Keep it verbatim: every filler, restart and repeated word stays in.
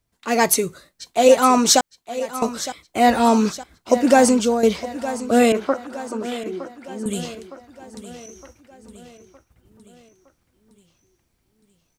I got two. A um shot. A um and um. Hope you guys enjoyed. Wait, beauty.